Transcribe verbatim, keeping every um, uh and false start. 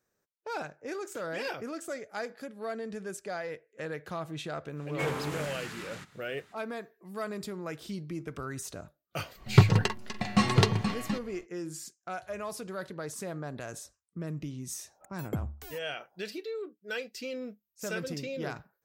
Ah, he looks all right. Yeah. He looks like I could run into this guy at a coffee shop in Willows. You have no idea, right? I meant run into him like he'd be the barista. Oh, sure. So this movie is, uh, and also directed by Sam Mendes. Mendes. I don't know. Yeah. Did he do nineteen seventeen? Yeah.